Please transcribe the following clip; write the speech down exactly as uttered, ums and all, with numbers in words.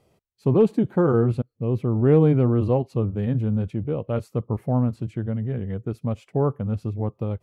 So those two curves, those are really the results of the engine that you built. That's the performance that you're going to get. You get this much torque, and this is what the